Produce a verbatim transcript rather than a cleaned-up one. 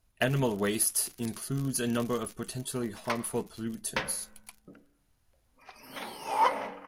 Animal waste includes a number of potentially harmful pollutants.